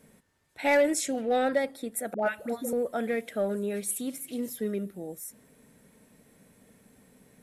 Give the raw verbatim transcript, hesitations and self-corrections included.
Parents should warn their kids about evil undertow near sieves in swimming pools.